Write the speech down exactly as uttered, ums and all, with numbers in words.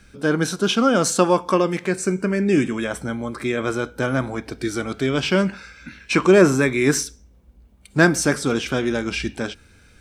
Természetesen olyan szavakkal, amiket szerintem egy nőgyógyász nem mond ki élvezettel, nemhogy te tizenöt évesen, és akkor ez az egész nem szexuális felvilágosítás.